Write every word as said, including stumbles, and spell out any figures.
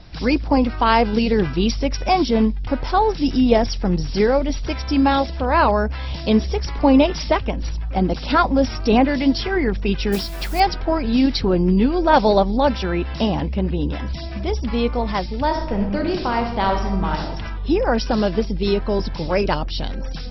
three point five liter V six engine propels the E S from zero to sixty miles per hour in six point eight seconds, and the countless standard interior features transport you to a new level of luxury and convenience. This vehicle has less than thirty-five thousand miles. Here are some of this vehicle's great options: